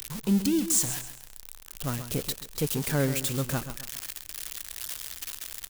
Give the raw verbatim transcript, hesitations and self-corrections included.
"Indeed, sir," replied Kit, taking courage to look up.